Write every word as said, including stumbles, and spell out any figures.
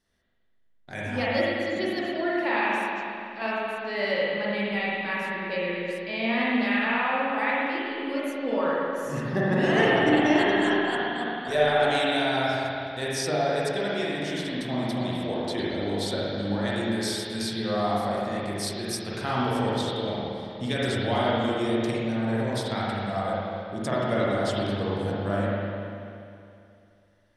I know. Yeah, this this is just a forecast of the Monday Night Master Debaters, and now Ryan Beacon with sports. Yeah, I mean, uh, it's uh, it's going to be an interesting twenty twenty-four too. I will say, I mean, we're ending this this year off. I think it's it's the calm before the storm. You got this wild movie that came out. Everyone's talking about it. We talked about it last week a little bit, right?